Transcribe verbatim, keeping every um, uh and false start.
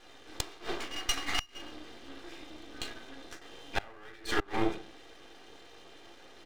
Now we're ready to remove